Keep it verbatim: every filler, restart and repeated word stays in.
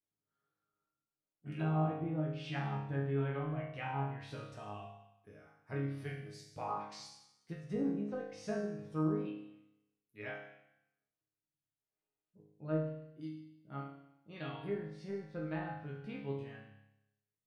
No, I'd be like shocked. I'd be like, oh my god, you're so tall. Yeah. How do you fit in this box? Cause dude, he's like seven three. Yeah. Like, um, you know, here's here's the math with People Gen.